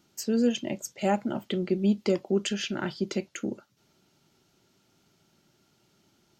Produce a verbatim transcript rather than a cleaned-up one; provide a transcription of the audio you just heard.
französischen Experten auf dem Gebiet der gotischen Architektur.